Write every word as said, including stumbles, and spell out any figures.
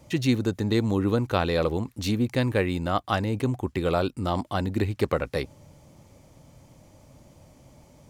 മനുഷ്യജീവിതത്തിന്റെ മുഴുവൻ കാലയളവും ജീവിക്കാൻ കഴിയുന്ന അനേകം കുട്ടികളാൽ നാം അനുഗ്രഹിക്കപ്പെടട്ടെ.